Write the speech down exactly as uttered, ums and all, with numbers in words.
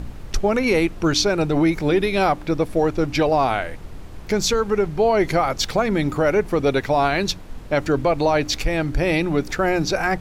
twenty-eight percent in the week leading up to the fourth of July. Conservative boycotts claiming credit for the declines after Bud Light's campaign with trans activists